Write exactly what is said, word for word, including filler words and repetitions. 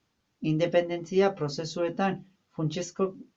Independentzia prozesuetan funtsezko